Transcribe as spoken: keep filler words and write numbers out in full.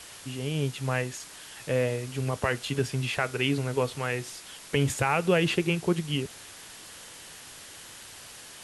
gente, mais é, de uma partida assim de xadrez, um negócio mais pensado, aí cheguei em Code Geass.